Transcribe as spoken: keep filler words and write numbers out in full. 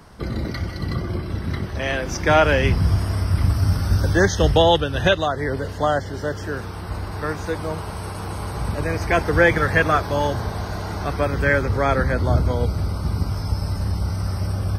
And it's got a additional bulb in the headlight here that flashes. That's your turn signal. And then it's got the regular headlight bulb up under there, the brighter headlight bulb.